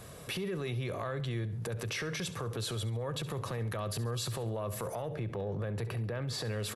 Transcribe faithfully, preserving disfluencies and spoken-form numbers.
Repeatedly, he argued that the church's purpose was more to proclaim God's merciful love for all people than to condemn sinners